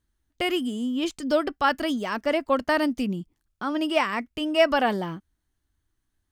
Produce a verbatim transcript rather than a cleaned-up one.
ಆಕ್ಟರಿಗಿ ಇಷ್ಟ್ ದೊಡ್ಡ್ ಪಾತ್ರ ಯಾಕರೇ ಕೊಡ್ತಾರಂತೀನಿ, ಅವನಿಗಿ ಆಕ್ಟಿಂಗೇ ಬರಲ್ಲಾ.